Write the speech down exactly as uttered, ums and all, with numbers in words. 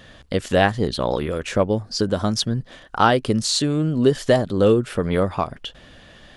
"If that is all your trouble," said the huntsman, "I can soon lift that load from your heart."